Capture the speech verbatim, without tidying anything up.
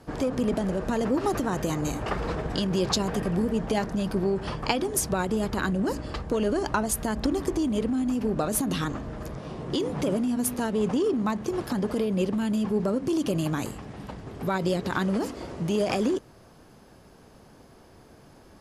තේ පිළිබඳව පළ වූ මතවාදයන්ය. ඉන්දිය ජාතික භූවිද්‍යාඥයෙකු වූ ඇඩම්ස් බාඩියාට අනුව පොළව අවස්ථා තුනකදී නිර්මාණය වූ බව සඳහන්. ඉන් තෙවැනි අවස්ථාවේදී මධ්‍යම කඳුකරේ නිර්මාණය වූ බව පිළිගැනීමයි. වාඩියාට අනුව දිය ඇලි